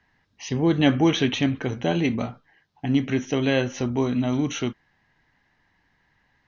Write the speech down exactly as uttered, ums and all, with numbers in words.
Сегодня больше, чем когда-либо, они представляют собой наилучшую